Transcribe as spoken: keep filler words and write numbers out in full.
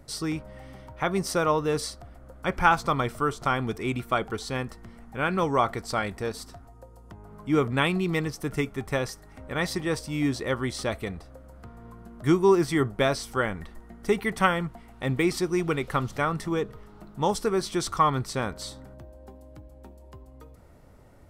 Honestly, having said all this, I passed on my first time with eighty-five percent, and I'm no rocket scientist. You have ninety minutes to take the test, and I suggest you use every second. Google is your best friend. Take your time, and basically when it comes down to it, most of it's just common sense.